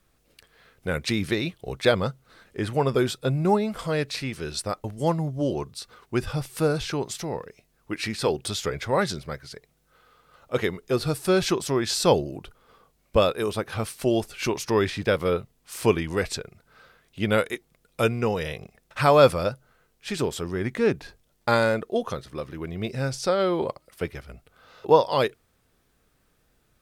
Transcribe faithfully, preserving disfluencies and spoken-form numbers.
Now, G V, or Gemma, is one of those annoying high achievers that won awards with her first short story, which she sold to Strange Horizons magazine. Okay, it was her first short story sold, but it was like her fourth short story she'd ever fully written. You know, it, annoying. However, she's also really good, and all kinds of lovely when you meet her, so forgiven. Well, I